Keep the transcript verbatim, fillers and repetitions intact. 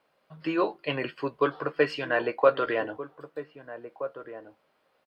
Activo en el fútbol profesional ecuatoriano.